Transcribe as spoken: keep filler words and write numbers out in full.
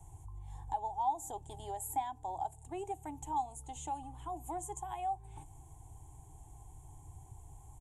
I will also give you a sample of three different tones to show you how versatile